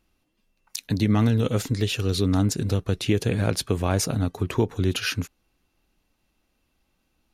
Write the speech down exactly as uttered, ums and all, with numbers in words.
Die mangelnde öffentliche Resonanz interpretierte er als Beweis einer kulturpolitischen